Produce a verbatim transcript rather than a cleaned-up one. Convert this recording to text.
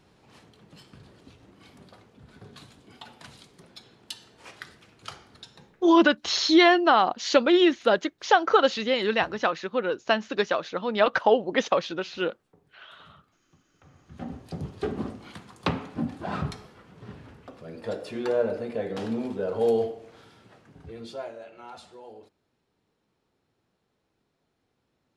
我的天呐，什么意思啊？就上课的时间也就两个小时或者三四个小时，然后你要考五个小时的试。If I can cut through that, I think I can remove that whole inside of that nostril.